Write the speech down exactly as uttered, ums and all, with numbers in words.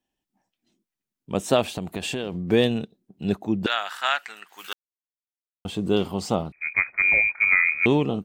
מצב שאתה מקשר בין נקודה אחת לנקודה שדרך עושה.